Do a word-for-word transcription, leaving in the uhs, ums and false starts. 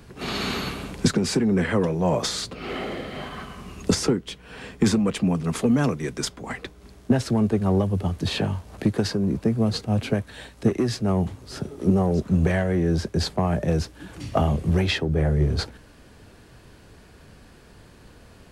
is considering the Hera lost. The search isn't much more than a formality at this point. That's the one thing I love about the show, because when you think about Star Trek, there is no, no barriers as far as uh, racial barriers.